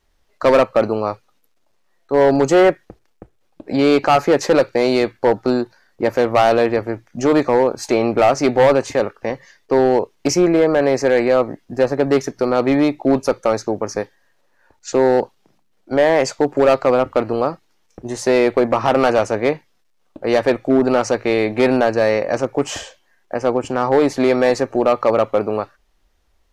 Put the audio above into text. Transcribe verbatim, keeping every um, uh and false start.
Cover up कर दूंगा। तो मुझे ये काफ़ी अच्छे लगते हैं, ये पर्पल या फिर वायलेट या फिर जो भी कहो स्टेन ग्लास, ये बहुत अच्छे लगते हैं, तो इसीलिए मैंने इसे रखा। जैसा कि देख सकते हो मैं अभी भी कूद सकता हूँ इसके ऊपर से। सो मैं इसको पूरा कवर अप कर दूंगा जिससे कोई बाहर ना जा सके या फिर कूद ना सके, गिर ना जाए, ऐसा कुछ ऐसा कुछ ना हो, इसलिए मैं इसे पूरा कवर अप कर दूंगा।